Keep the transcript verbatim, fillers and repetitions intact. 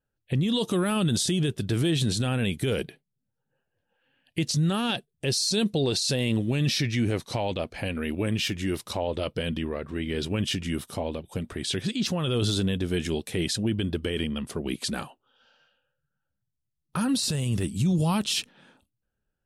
and you look around and see that the division's not any good. It's not as simple as saying, when should you have called up Henry? When should you have called up Andy Rodriguez? When should you have called up Quinn Priester? Because each one of those is an individual case, and we've been debating them for weeks now. I'm saying that you watch